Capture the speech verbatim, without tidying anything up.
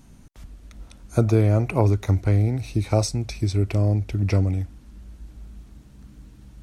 At the end of the campaign he hastened his return to Germany.